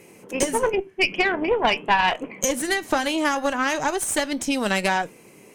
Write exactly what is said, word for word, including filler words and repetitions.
Somebody take care of me like that. Isn't it funny how when I I was seventeen when I got